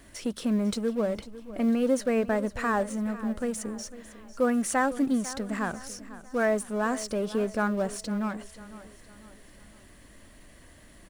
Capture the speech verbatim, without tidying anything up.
He came into the wood, and made his way by the paths and open places, going south and east of the house, whereas the last day he had gone west and north.